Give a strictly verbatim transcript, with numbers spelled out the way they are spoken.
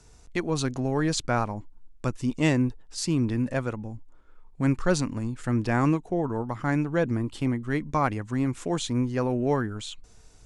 It was a glorious battle, but the end seemed inevitable, when presently from down the corridor behind the red men came a great body of reinforcing yellow warriors.